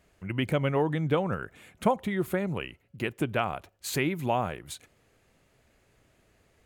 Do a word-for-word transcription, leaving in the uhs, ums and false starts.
To become an organ donor, talk to your family, get the dot, save lives.